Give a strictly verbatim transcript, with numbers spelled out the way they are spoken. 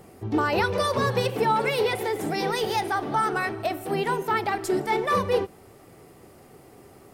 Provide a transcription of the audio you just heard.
My uncle will be furious, this really is a bummer. If we don't find our tooth, then I'll be